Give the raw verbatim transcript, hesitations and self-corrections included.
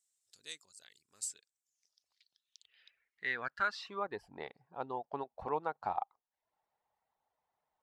ことでございます。えー、私はですね、あの、このコロナ禍